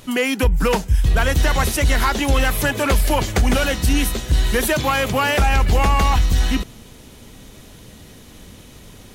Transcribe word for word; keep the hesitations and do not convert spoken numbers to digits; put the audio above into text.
made the blow. Là les têtes shake et happy when your friend to the foot. We know the G's. They say boy boy like a boy.